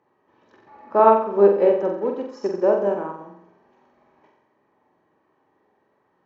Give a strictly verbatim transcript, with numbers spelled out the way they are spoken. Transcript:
как вы это будет всегда дорама